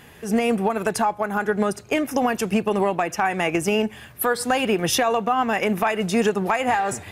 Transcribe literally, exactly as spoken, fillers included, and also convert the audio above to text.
is named one of the top one hundred most influential people in the world by Time magazine. First Lady Michelle Obama invited you to the White House